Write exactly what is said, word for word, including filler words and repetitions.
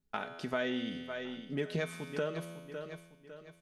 que vai, vai meio que refutando, refutando, refutando